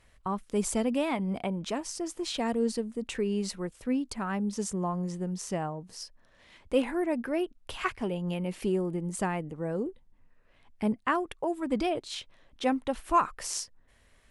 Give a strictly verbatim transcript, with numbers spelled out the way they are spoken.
Off they set again, and just as the shadows of the trees were three times as long as themselves, they heard a great cackling in a field inside the road, and out over the ditch jumped a fox.